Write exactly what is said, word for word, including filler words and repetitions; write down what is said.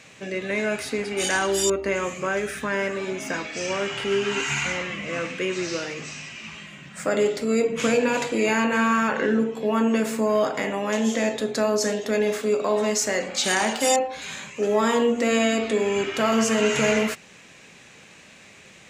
And in New York City, that with her boyfriend is at work and her baby boy. For the trip, pregnant Rihanna looked wonderful in winter twenty twenty-three oversized jacket. Winter twenty twenty-three.